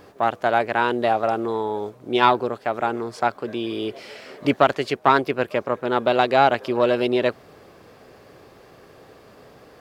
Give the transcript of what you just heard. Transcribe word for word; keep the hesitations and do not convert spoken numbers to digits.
Parte alla grande, avranno, mi auguro che avranno un sacco di, di partecipanti perché è proprio una bella gara, chi vuole venire